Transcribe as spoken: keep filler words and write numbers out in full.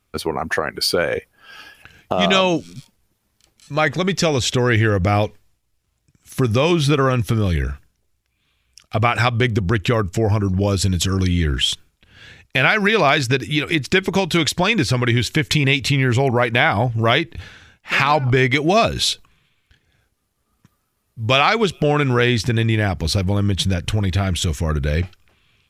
is what I'm trying to say. You um, know, Mike, let me tell a story here about, for those that are unfamiliar, about how big the Brickyard four hundred was in its early years. And I realize that, you know, it's difficult to explain to somebody who's fifteen, eighteen years old right now, right, how yeah. big it was. But I was born and raised in Indianapolis. I've only mentioned that twenty times so far today.